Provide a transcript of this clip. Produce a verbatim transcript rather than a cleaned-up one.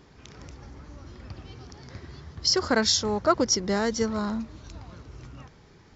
все хорошо как у тебя дела